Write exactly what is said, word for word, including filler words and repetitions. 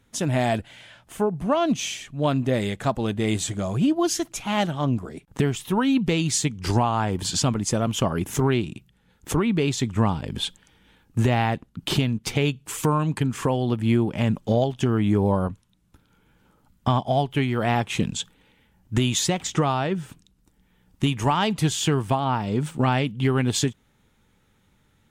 had for brunch one day a couple of days ago. He was a tad hungry. There's three basic drives, somebody said, I'm sorry, three. Three basic drives that can take firm control of you and alter your uh, alter your actions. The sex drive, the drive to survive, right? You're in a situation.